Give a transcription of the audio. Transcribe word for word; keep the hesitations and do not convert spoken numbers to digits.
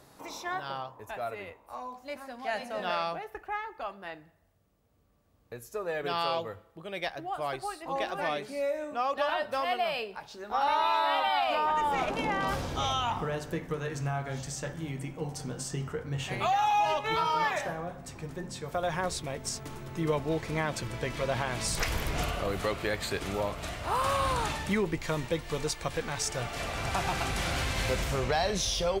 Is it sharp? No. It's got to be. Oh, listen, what yeah, no. Where's the crowd gone then? It's still there, but no, it's over. We're going to get advice. We'll oh, get advice. You. No, don't. No, no, no, no. Actually, I'm oh, what is it here? Oh. Perez Big Brother is now going to set you the ultimate secret mission. Oh, you have the next hour to convince your fellow housemates that you are walking out of the Big Brother house. Oh, we broke the exit and walked. You will become Big Brother's puppet master. The Perez Show.